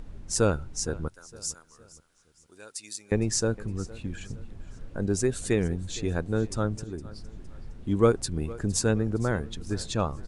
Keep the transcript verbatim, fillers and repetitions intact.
Sir, said Madame de Saint-Méran, without using any circumlocution, and as if fearing she had no time to lose, you wrote to me concerning the marriage of this child.